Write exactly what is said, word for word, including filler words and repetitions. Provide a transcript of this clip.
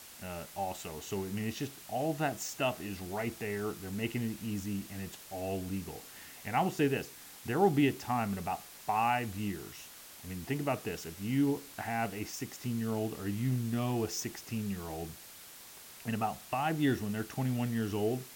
uh, also. So, I mean, it's just all that stuff is right there. They're making it easy, and it's all legal. And I will say this. There will be a time in about five years. I mean, think about this. If you have a sixteen-year-old or you know a sixteen-year-old, in about five years when they're twenty-one years old,